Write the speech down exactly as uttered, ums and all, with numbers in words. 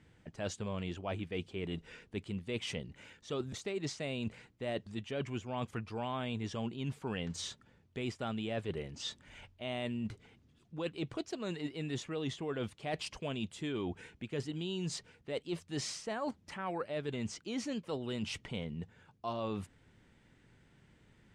testimony is why he vacated the conviction. So the state is saying that the judge was wrong for drawing his own inference based on the evidence. And what it puts him in, in this really sort of catch twenty-two, because it means that if the cell tower evidence isn't the linchpin of